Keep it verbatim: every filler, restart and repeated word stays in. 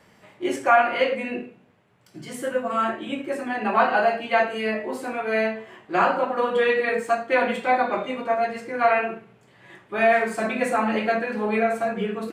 इस कारण एक दिन जिस समय वहाँ ईद के समय नमाज अदा की जाती है, उस समय वह लाल कपड़ों जो एक सत्य और निष्ठा का प्रतीक होता था, जिसके कारण वह सभी के सामने एकत्रित हो गया, सब भीड़ को